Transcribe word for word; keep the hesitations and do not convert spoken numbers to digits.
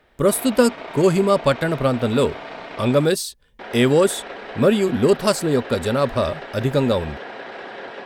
ప్రస్తుత కోహిమా పట్టణ ప్రాంతంలో అంగమిస్, ఎవోస్ మరియు లోథాస్ల యొక్క జనాభా అధికంగా ఉంది.